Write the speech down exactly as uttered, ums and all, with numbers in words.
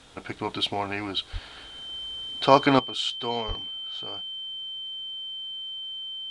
I picked him up this morning. He was talking up a storm. So